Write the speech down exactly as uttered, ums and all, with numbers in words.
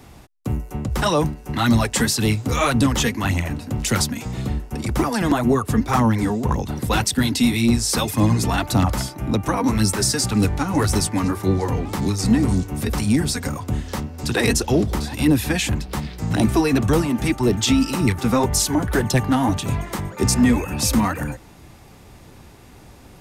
Hello, I'm electricity. Uh, don't shake my hand, trust me. You probably know my work from powering your world. Flat screen T Vs, cell phones, laptops. The problem is the system that powers this wonderful world was new fifty years ago. Today it's old, inefficient. Thankfully, the brilliant people at G E have developed smart grid technology. It's newer, smarter.